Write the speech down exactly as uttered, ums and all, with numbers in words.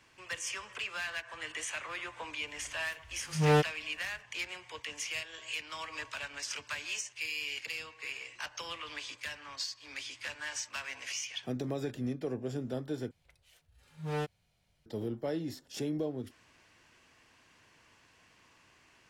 Inversión privada con el desarrollo con bienestar y sustentabilidad tiene un potencial enorme para nuestro país que creo que a todos los mexicanos y mexicanas va a beneficiar. Ante más de quinientos representantes de todo el país, Sheinbaum